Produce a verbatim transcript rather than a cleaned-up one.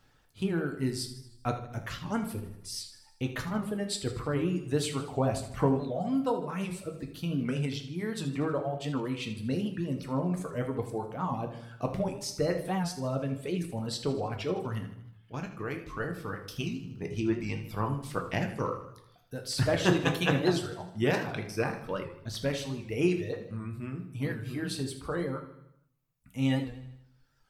Here is a, a confidence, a confidence to pray this request. Prolong the life of the king. May his years endure to all generations. May he be enthroned forever before God. Appoint steadfast love and faithfulness to watch over him. What a great prayer for a king, that he would be enthroned forever. Especially the king of Israel. Yeah, exactly. Especially David. Mm-hmm. Here, here's his prayer. And